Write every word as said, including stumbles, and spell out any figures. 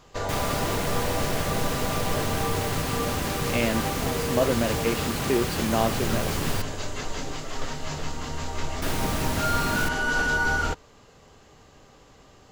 And some other medications too, some nausea medicines.